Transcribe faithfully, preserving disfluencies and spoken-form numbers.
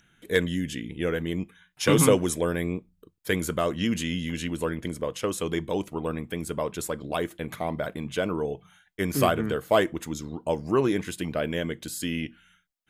and Yuji. You know what I mean? Choso mm-hmm. was learning things about Yuji. Yuji was learning things about Choso. They both were learning things about just like life and combat in general inside mm-hmm. of their fight, which was a really interesting dynamic to see